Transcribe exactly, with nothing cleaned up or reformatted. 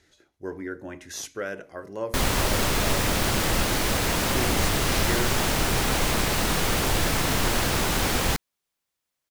where we are going to spread our love.